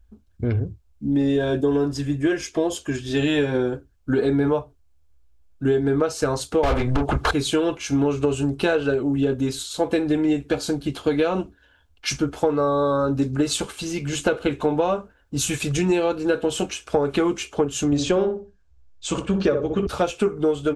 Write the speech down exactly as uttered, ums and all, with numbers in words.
Mhm. Mais euh, dans l'individuel, je pense que je dirais euh, le M M A. Le M M A, c'est un sport avec beaucoup de pression. Tu manges dans une cage où il y a des centaines de milliers de personnes qui te regardent. Tu peux prendre un- des blessures physiques juste après le combat. Il suffit d'une erreur d'inattention, tu te prends un K O, tu te prends une soumission. Surtout qu'il y a beaucoup de trash talk dans ce domaine.